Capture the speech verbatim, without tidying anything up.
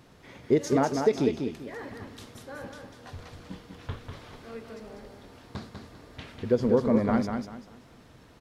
It's, it's not, not sticky. sticky. Yeah, it's not. Oh, it doesn't work. It doesn't, it doesn't work on the nine.